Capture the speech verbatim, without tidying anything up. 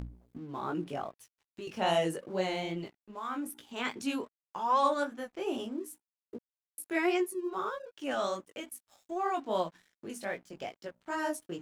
mom guilt. Because when moms can't do all of the things, we experience mom guilt. It's horrible. We start to get depressed. We